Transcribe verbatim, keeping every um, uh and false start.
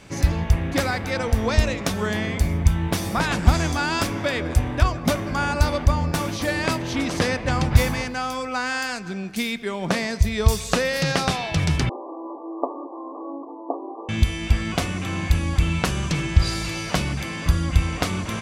Till I get a wedding ring. My honey, my baby, don't put my love upon no shelf. She said, don't give me no lines and keep your hands to yourself.